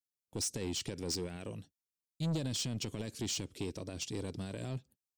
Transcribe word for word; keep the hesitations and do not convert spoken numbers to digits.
Okozz te is kedvező áron. Ingyenesen csak a legfrissebb két adást éred már el,